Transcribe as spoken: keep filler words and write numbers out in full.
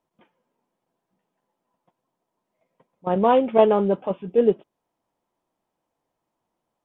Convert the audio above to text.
My mind ran on the possibility